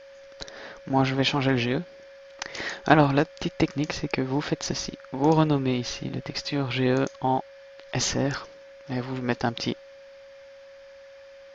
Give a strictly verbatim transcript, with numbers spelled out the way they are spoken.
Moi je vais changer le G E. Alors la petite technique, c'est que vous faites ceci. Vous renommez ici la texture G E en S R et vous mettez un petit